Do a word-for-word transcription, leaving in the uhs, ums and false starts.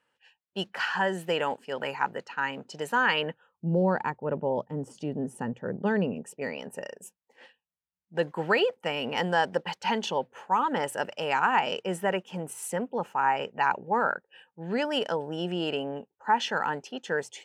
because they don't feel they have the time to design more equitable and student-centered learning experiences. The great thing and the, the potential promise of A I is that it can simplify that work, really alleviating pressure on teachers to